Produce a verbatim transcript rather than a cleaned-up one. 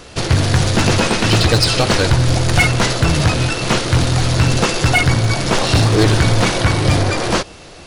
Die ganze Stadt weg. Oh, öde.